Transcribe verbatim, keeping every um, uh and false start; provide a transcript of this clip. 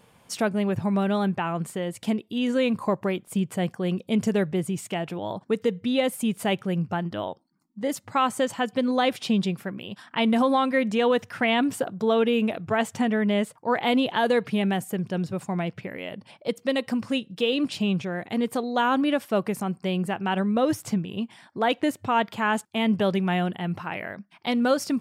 struggling with hormonal imbalances can easily incorporate seed cycling into their busy schedule with the B S Seed Cycling Bundle. This process has been life-changing for me. I no longer deal with cramps, bloating, breast tenderness, or any other P M S symptoms before my period. It's been a complete game changer, and it's allowed me to focus on things that matter most to me, like this podcast and building my own empire. And most importantly,